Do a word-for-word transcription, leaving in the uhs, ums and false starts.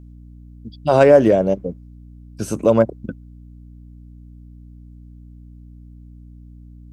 İşte hayal yani. Evet. Kısıtlama